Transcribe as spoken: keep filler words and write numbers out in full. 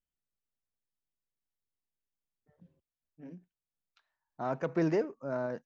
हम्म, हाँ, कपिल देव। अ,